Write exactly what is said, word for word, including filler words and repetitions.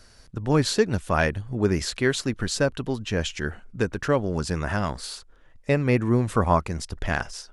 The boy signified with a scarcely perceptible gesture that the trouble was in the house, and made room for Hawkins to pass.